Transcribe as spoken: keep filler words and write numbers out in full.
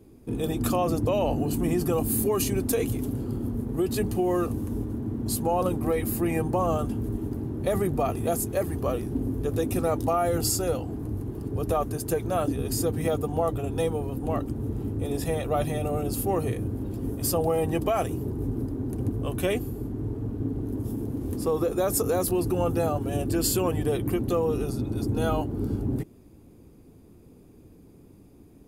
and he causeth all, which means he's going to force you to take it. Rich and poor, small and great, free and bond, everybody, that's everybody, that they cannot buy or sell without this technology, except he has the mark or the name of his mark in his hand, right hand or in his forehead, and somewhere in your body. Okay? So that, that's that's what's going down, man. Just showing you that crypto is, is now